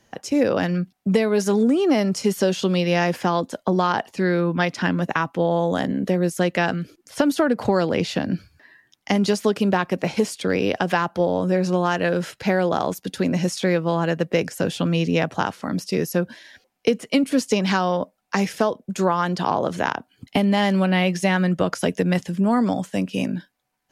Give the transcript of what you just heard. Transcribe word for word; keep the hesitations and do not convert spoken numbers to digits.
too. And there was a lean into social media I felt a lot through my time with Apple. And there was like um, some sort of correlation. And just looking back at the history of Apple, there's a lot of parallels between the history of a lot of the big social media platforms too. So it's interesting how I felt drawn to all of that. And then when I examined books like The Myth of Normal, thinking,